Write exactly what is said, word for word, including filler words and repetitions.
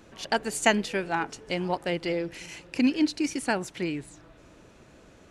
At the centre of that in what they do. Can you introduce yourselves, please?